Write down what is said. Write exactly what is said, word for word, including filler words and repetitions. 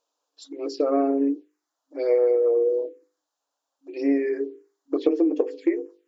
مثلا آه، دي بصورة المطففين.